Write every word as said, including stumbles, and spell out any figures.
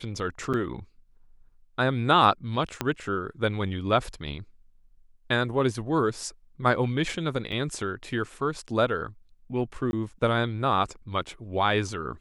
are true. I am not much richer than when you left me. And what is worse, my omission of an answer to your first letter will prove that I am not much wiser.